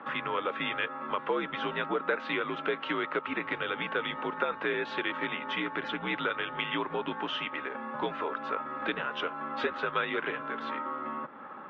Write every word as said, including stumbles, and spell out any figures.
fino alla fine, ma poi bisogna guardarsi allo specchio e capire che nella vita l'importante è essere felici e perseguirla nel miglior modo possibile, con forza, tenacia, senza mai arrendersi.